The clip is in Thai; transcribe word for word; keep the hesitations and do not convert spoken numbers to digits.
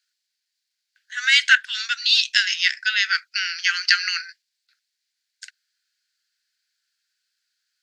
ทำไมตัดผมแบบนี้อะไรเงี้ยก็เลยแบบอืมยอมจำนน